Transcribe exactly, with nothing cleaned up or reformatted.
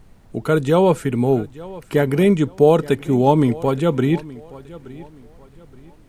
O cardeal afirmou que a grande porta que o homem pode abrir